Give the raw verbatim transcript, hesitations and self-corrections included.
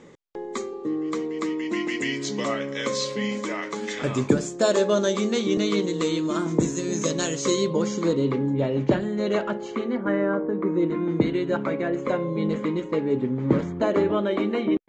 Hadi göster bana yine yine yenileyim, ah bizi üzen her şeyi boş verelim. Yelkenleri aç yeni hayata güzelim, biri daha gelsem yine seni severim. Göster bana yine yine